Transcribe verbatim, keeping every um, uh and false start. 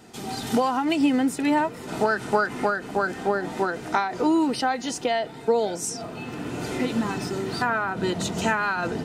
Well, how many humans do we have? Work, work, work, work, work, work. Uh, ooh, should I just get rolls? Pig masters. Cabbage, cabbage.